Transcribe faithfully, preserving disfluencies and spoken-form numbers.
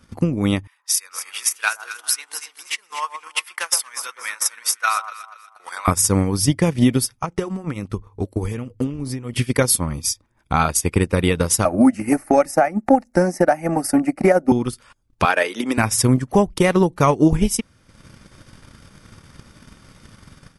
chikungunya, sendo registradas duzentas e vinte e nove notificações da doença no estado. Com relação ao Zika vírus, até o momento, ocorreram onze notificações. A Secretaria da Saúde reforça a importância da remoção de criadouros para a eliminação de qualquer local ou recipiente